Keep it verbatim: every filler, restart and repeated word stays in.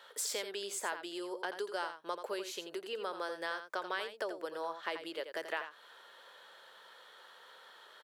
ꯁꯦꯝꯕꯤ ꯁꯥꯕꯤꯌꯨ, ꯑꯗꯨꯒ ꯃꯈꯣꯏꯁꯤꯡꯗꯨꯒꯤ ꯃꯃꯜꯅ ꯀꯃꯥꯏ ꯇꯧꯕꯅꯣ ꯍꯥꯏꯕꯤꯔꯛꯀꯗ꯭ꯔꯥ?